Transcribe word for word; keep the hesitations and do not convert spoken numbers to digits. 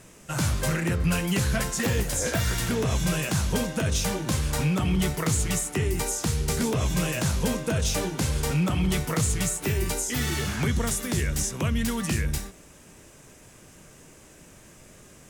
Вредно не хотеть, главное удачу нам не просвистеть. Главное удачу нам не просвистеть. И мы простые, с вами люди.